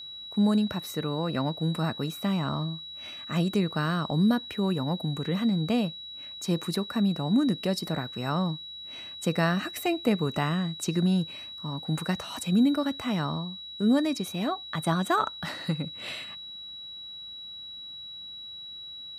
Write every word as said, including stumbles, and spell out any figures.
굿모닝 팝스로 영어 공부하고 있어요. 아이들과 엄마표 영어 공부를 하는데 제 부족함이 너무 느껴지더라고요. 제가 학생 때보다 지금이 어, 공부가 더 재밌는 것 같아요. 응원해주세요. 아자아자.